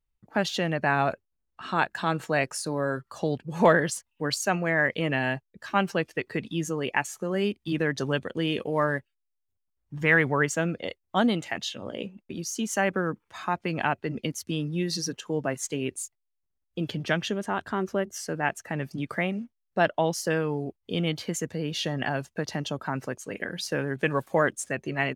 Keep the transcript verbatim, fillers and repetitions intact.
question about hot conflicts or cold wars. We're somewhere in a conflict that could easily escalate, either deliberately or very worrisome, unintentionally. You see cyber popping up and it's being used as a tool by states in conjunction with hot conflicts. So that's kind of Ukraine, but also in anticipation of potential conflicts later. So there have been reports that the United